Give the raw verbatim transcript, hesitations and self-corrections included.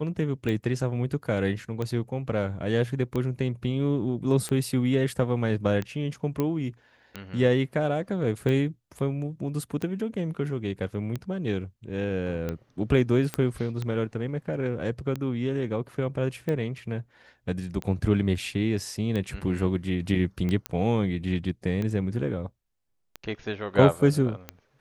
quando teve o Play três tava muito caro, a gente não conseguiu comprar. Aí acho que depois de um tempinho o- lançou esse Wii, aí estava mais baratinho, a gente comprou o Wii. E Uhum. aí, caraca, velho, foi, foi um, um dos puta videogame que eu joguei, cara. Foi muito maneiro. É, o Play dois foi, foi um dos melhores também, mas, cara, a época do Wii é legal que foi uma parada diferente, né? É de- do controle mexer, assim, né? Tipo, Uhum. jogo de, de ping-pong, de, de tênis, é muito legal. O que que você Qual foi jogava? seu.